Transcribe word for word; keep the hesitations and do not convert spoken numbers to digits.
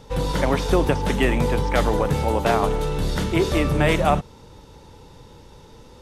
and we're still just beginning to discover what it's all about. It is made up